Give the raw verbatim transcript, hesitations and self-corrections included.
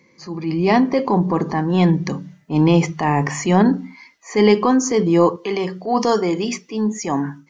Su brillante comportamiento en esta acción se le concedió el Escudo de Distinción.